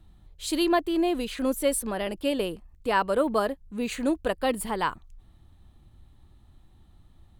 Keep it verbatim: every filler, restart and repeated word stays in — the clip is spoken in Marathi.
श्रीमतीने विष्णूचे स्मरण केले, त्याबरोबर विष्णू प्रकट झाला.